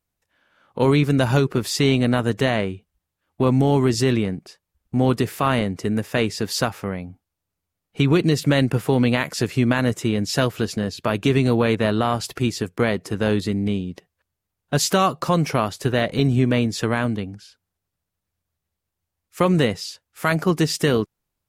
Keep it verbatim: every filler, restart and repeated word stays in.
or even the hope of seeing another day, were more resilient, more defiant in the face of suffering. He witnessed men performing acts of humanity and selflessness by giving away their last piece of bread to those in need, a stark contrast to their inhumane surroundings. From this, Frankl distilled